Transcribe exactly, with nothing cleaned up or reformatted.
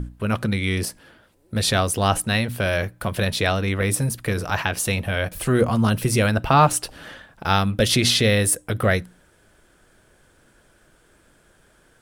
we're not going to use Michelle's last name for confidentiality reasons because I have seen her through online physio in the past, um, but she shares a great